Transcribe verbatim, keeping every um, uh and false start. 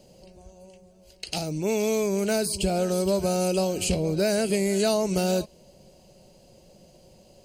امون از کرب و بلا شده قیامت